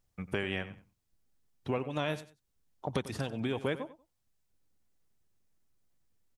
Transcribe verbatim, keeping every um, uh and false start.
Bastante bien. ¿Tú alguna vez competiste en algún videojuego?